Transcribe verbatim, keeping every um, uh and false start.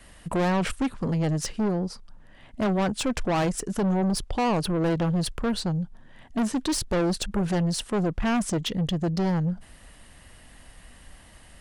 growls frequently at his heels, and once or twice its enormous paws were laid on his person, as if disposed to prevent his further passage into the den.